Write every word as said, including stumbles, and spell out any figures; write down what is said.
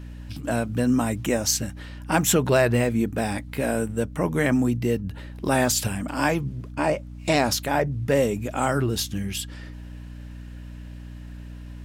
uh, been my guest. I'm so glad to have you back. Uh, the program we did last time, I, I ask, I beg our listeners